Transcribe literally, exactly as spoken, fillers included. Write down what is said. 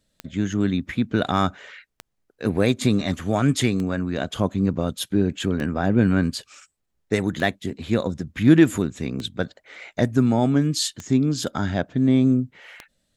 Usually people are waiting and wanting, when we are talking about spiritual environments, they would like to hear of the beautiful things. But at the moment, things are happening